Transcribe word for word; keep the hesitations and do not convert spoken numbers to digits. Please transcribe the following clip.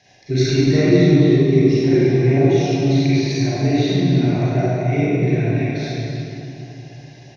Els criteris i objectius territorials són els que s'estableixen en l'apartat E de l'annex.